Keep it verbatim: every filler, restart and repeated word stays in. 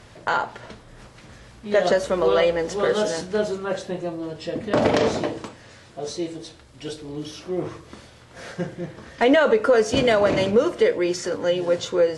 up. Yeah, that's just from a well, layman's well, person. That's, that's the next thing I'm going to check out. I'll see, if, I'll see if it's just a loose screw. I know, because, you know, when they moved it recently, which was